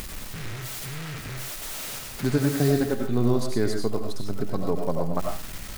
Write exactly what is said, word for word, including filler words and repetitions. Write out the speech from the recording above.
Yo también caí en el capítulo dos, que es cuando justamente cuando, cuando